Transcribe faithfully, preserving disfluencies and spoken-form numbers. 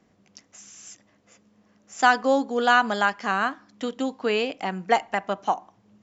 Sago Gula Melaka Tutu Kueh and Black Pepper Pork